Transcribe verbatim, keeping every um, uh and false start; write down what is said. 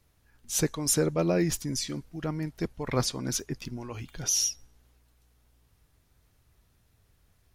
Se conserva la distinción puramente por razones etimológicas.